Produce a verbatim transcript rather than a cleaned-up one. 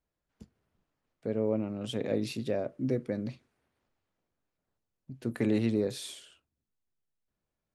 Pero bueno, no sé, ahí sí ya depende. ¿Tú qué elegirías?